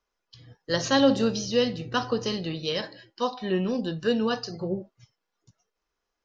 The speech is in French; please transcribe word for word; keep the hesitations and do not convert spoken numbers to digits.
La salle audiovisuelle du Parc Hôtel de Hyères porte le nom de Benoît Groult.